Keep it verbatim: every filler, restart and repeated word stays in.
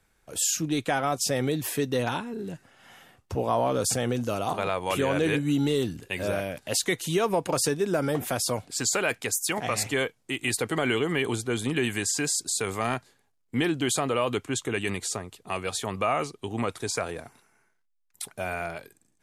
sous les quarante-cinq mille fédérales pour avoir le cinq mille dollars. Puis on a le huit mille. Exact. Euh, est-ce que Kia va procéder de la même façon? C'est ça la question, parce que, et, et c'est un peu malheureux, mais aux États-Unis, le V six se vend mille deux cents dollars de plus que le Ioniq cinq en version de base, roue motrice arrière. Euh,